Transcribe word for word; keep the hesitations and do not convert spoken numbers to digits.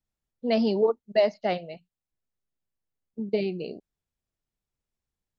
नहीं, वो best time है। नहीं नहीं।